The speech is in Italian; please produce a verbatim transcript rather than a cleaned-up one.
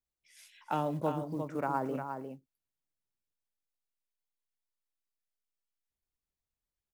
Ah, un po' più culturali.